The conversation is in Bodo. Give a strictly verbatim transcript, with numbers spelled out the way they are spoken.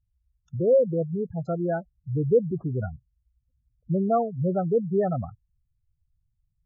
बे बेगनि थासारिया जोबोद दुखु गोनां। नोंनाव मोजां बेग गैया नामा?